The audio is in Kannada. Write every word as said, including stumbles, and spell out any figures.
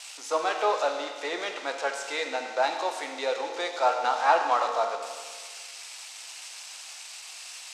ಝೊಮ್ಯಾಟೊ ಅಲ್ಲಿ ಪೇಮೆಂಟ್ ಮೆಥಡ್ಸ್ಗೆ ನನ್ನ ಬ್ಯಾಂಕ್ ಆಫ್ ಇಂಡಿಯಾ ರೂಪೇ ಕಾರ್ಡ್ನ ಆ್ಯಡ್ ಮಾಡೋಕ್ಕಾಗತ್ತೆ.